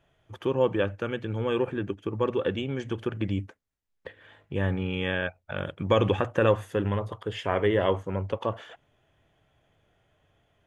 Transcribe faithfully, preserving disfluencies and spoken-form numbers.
الدكتور هو بيعتمد ان هو يروح لدكتور برضو قديم مش دكتور جديد. يعني آه، آه، برضو حتى لو في المناطق الشعبية او في منطقة.